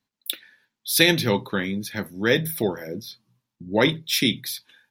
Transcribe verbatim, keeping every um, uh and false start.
Sandhill cranes have red foreheads, white cheeks,